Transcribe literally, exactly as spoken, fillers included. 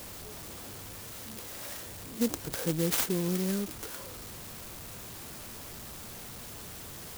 нет подходящего варианта.